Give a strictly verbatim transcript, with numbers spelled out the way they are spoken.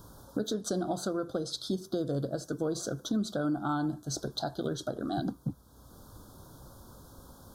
Richardson also replaced Keith David as the voice of Tombstone on The Spectacular Spider-Man.